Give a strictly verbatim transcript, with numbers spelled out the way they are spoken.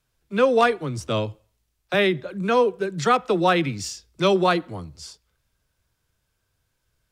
No white ones, though. Hey, no, drop the whiteys. No white ones.